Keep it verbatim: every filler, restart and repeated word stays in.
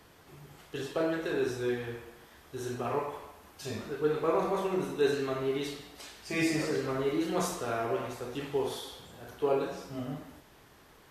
principalmente desde, desde el barroco. Sí. Bueno, el barroco más o menos desde el manierismo. Sí, sí, desde sí. el manierismo hasta, bueno, hasta tiempos actuales. Uh-huh.